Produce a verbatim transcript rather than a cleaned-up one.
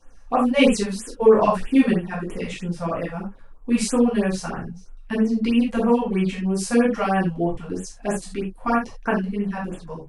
Of natives or of human habitations, however, we saw no signs, and indeed the whole region was so dry and waterless as to be quite uninhabitable.